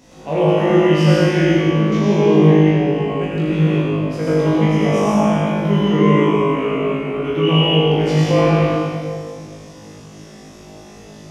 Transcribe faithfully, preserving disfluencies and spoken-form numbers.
Alors que il s'agit de choses et cette entreprise a plutôt que le demandant principal